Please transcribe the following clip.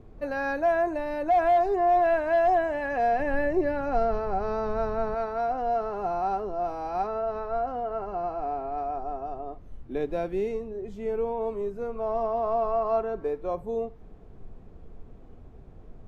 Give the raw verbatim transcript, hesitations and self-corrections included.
لا لا لا لا يا لدوين جيرو مزمار بتوفو